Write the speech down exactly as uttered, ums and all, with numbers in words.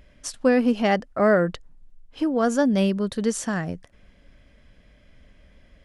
where he had erred, he was unable to decide.